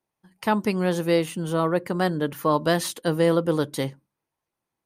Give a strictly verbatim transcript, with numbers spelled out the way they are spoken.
Camping reservations are recommended for best availability.